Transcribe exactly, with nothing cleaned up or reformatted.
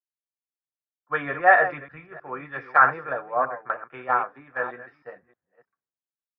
Gweiriau ydy prif fwyd y siani flewog ac mae'n gaeafu fel lindysyn.